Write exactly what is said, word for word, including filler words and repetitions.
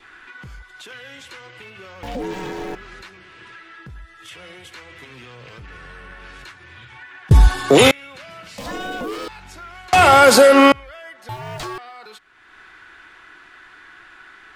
Chain smoking your love. Chain smoking your love.